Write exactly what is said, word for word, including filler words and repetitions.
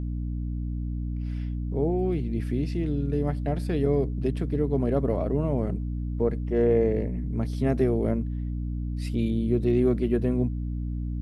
Uy, difícil de imaginarse. Yo, de hecho, quiero como ir a probar uno, weón. Porque, imagínate, weón, si yo te digo que yo tengo un